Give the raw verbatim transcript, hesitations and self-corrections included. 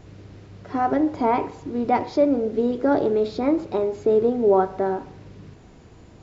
carbon tax reduction in vehicle emissions and saving water